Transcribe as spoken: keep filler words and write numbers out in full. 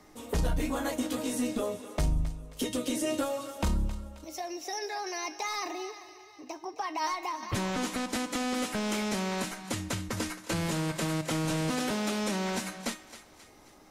Utapigwa na kitu kizito, kitu kizito. Misa Msondo una hatari, nitakupa dada.